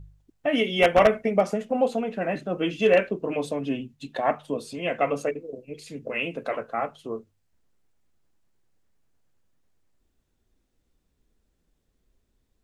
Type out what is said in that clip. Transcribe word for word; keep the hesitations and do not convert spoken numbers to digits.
É, e e agora tem bastante promoção na internet, né? Eu vejo direto promoção de, de cápsula, assim, acaba saindo um e cinquenta cada cápsula.